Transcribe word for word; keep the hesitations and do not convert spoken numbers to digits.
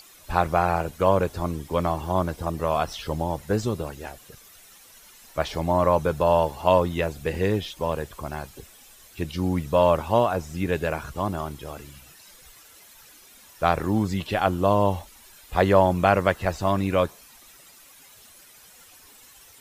پروردگارتان گناهانتان را از شما بزداید و شما را به باغ‌هایی از بهشت وارد کند که جویبارها از زیر درختان آن جاری است. در روزی که الله پیامبر و کسانی را